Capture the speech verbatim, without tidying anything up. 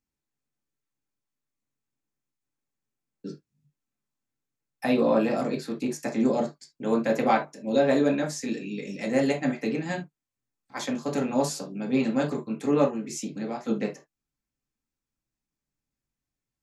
أيوه آه، اللي هي آرإكس والTX بتاعة الUART اللي هو أنت هتبعت ما هو ده غالبًا نفس ال ال الأداة اللي إحنا محتاجينها عشان خاطر نوصّل ما بين الmicro controller والPC ونبعت له الdata.